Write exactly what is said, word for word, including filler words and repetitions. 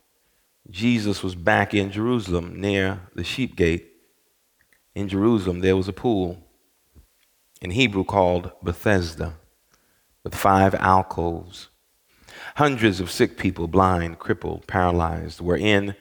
Jesus was back in Jerusalem near the sheep gate. In Jerusalem, there was a pool in Hebrew called Bethesda with five alcoves. Hundreds of sick people, blind, crippled, paralyzed, were in